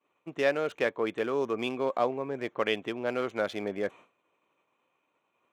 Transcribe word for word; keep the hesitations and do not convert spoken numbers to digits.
vinte anos que acoitelou o domingo a un home de corenta e un anos nas inmediacións